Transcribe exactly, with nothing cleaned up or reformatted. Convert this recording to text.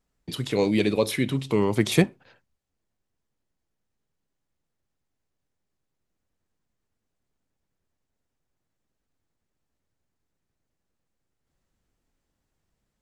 Les trucs qui ont- où il y a les droits dessus et tout qui t'ont fait kiffer?